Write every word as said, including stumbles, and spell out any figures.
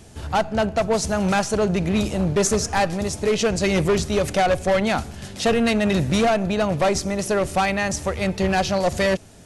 At nagtapos ng Master's Degree in Business Administration sa University of California. Siya rin ay nanilbihan bilang Vice Minister of Finance for International Affairs